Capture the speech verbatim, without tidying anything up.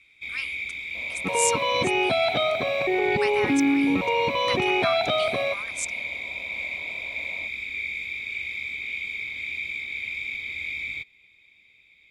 Greed is the soul's need. Where there is greed, there cannot be honesty.